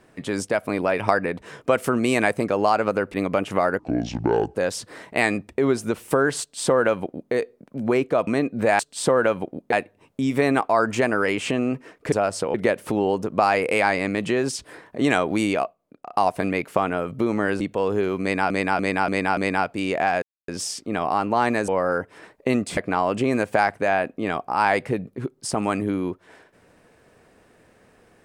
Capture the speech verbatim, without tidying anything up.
which is definitely lighthearted. But for me, and I think a lot of other, reading a bunch of articles about this, and it was the first sort of wake up moment that sort of at even our generation could us get fooled by A I images. You know, we often make fun of boomers, people who may not, may not, may not, may not, may not be as, you know, online as or in technology, and the fact that, you know, I could, someone who